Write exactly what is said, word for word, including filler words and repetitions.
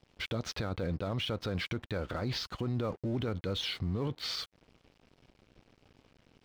Staatstheater in Darmstadt sein Stück Der Reichsgründer oder das Schmürz.